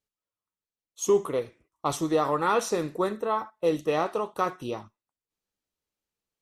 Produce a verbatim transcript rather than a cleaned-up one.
Sucre, a su diagonal se encuentra el Teatro Katia.